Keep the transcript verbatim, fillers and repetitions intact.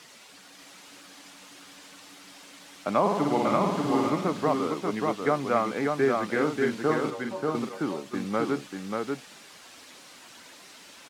An older woman, older woman, her brother, when he was gunned down eight days ago, been killed, been killed, and two have been murdered, been murdered.